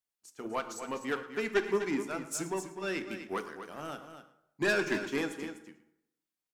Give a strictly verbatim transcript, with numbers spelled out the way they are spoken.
to watch some of your favorite movies on Xumo Play before they're gone. Now's your chance to